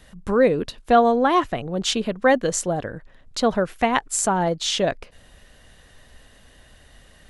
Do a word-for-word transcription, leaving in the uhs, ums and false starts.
Brute fell a-laughing when she had read this letter, till her fat sides shook.